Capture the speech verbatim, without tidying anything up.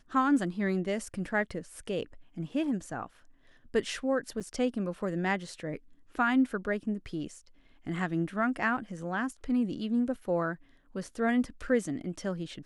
Hans, on hearing this, contrived to escape and hid himself, but Schwartz was taken before the magistrate, fined for breaking the peace, and having drunk out his last penny the evening before, was thrown into prison until he should